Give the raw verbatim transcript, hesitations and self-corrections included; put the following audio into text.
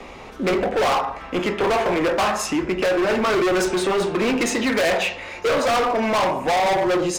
bem popular, em que toda a família participa e que a grande maioria das pessoas brinca e se diverte, e é usado como uma válvula de